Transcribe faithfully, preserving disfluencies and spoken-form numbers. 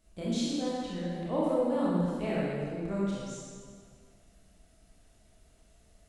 Then she left her and overwhelmed the fairy with reproaches.